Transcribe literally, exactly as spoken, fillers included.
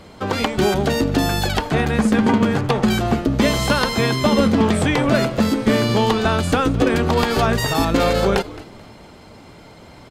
En ese momento piensa que todo es posible, que con la sangre nueva está la fuerza.